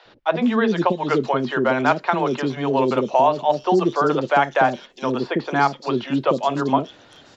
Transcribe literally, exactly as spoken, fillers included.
I think you raised a couple of good points here, Ben, and that's kind of what gives me a little bit of pause. I'll still defer to the fact that, you know, the six and a half was juiced up under much.